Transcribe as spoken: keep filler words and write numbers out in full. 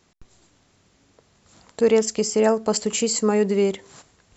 турецкий сериал постучись в мою дверь